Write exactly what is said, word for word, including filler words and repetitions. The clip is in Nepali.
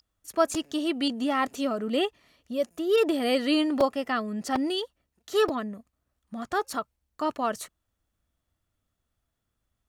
त्यसपछि केही विद्यार्थीहरूले यति धेरै ऋण बोकेका हुन्छन् नि के भन्नु, म त छक्क पर्छु।